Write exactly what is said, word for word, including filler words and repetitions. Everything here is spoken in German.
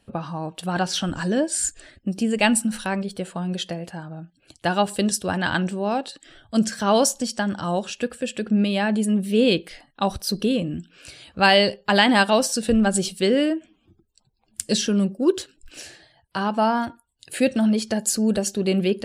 überhaupt? War das schon alles? Und diese ganzen Fragen, die ich dir vorhin gestellt habe. Darauf findest du eine Antwort und traust dich dann auch Stück für Stück mehr, diesen Weg auch zu gehen. Weil alleine herauszufinden, was ich will, ist schon gut, aber führt noch nicht dazu, dass du den Weg